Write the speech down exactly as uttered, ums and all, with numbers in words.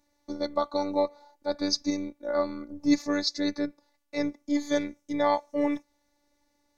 the Bakongo that has been um, deforested, and even in our own